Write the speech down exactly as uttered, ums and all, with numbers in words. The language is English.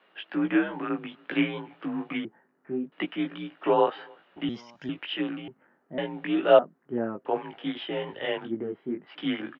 Student will be trained to be critically cross-disciplinary and build up their communication and leadership skills.